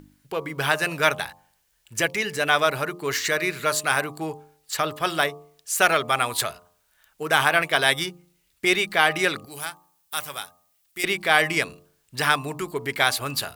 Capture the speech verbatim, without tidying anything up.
उपविभाजन गर्दा जटिल जनावरहरूको शरीर रचनाहरूको छलफललाई सरल बनाउँछ। उदाहरणका लागि, पेरिकार्डियल गुहा अथवा पेरिकार्डियम, जहाँ मुटुको विकास हुन्छ।